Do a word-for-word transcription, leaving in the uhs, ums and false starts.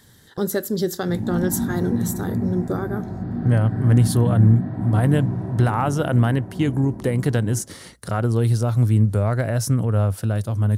und setze mich jetzt bei McDonald's rein und esse da irgendeinen Burger. Ja, wenn ich so an meine Blase, an meine Peer Group denke, dann ist gerade solche Sachen wie ein Burger essen oder vielleicht auch mal eine